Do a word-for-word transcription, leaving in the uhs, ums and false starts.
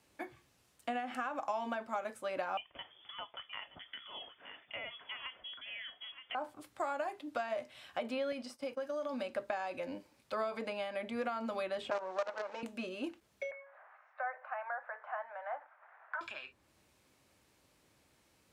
And I have all my products laid out. Off of product, but ideally just take like a little makeup bag and throw everything in, or do it on the way to the shower, whatever it may be. Start timer for ten minutes. Okay.